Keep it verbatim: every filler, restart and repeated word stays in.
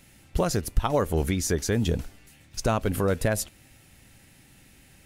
plus its powerful V six engine. Stop in for a test